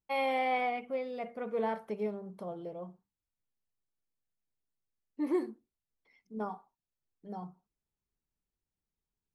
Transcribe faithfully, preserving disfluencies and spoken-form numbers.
Eh, quella è proprio l'arte che io non tollero. No, no.